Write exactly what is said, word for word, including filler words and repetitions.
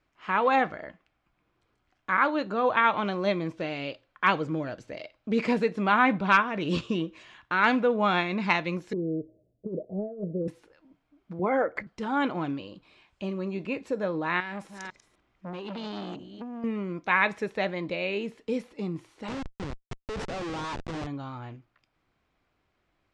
However, I would go out on a limb and say I was more upset because it's my body. I'm the one having to get all of this work done on me. And when you get to the last maybe mm, five to seven days, it's insane. It's a lot going on.